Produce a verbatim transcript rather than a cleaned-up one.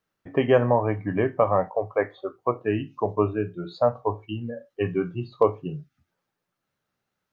Elle est également régulée par un complexe protéique composé de syntrophine et de dystrophine.